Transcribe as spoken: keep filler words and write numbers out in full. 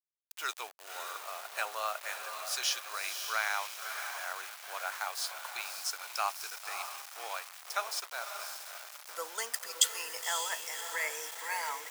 After the war, uh, Ella and the musician Ray Brown married, bought a house in Queens, and adopted a baby boy. Tell us about that. The link between Ella and Ray Brown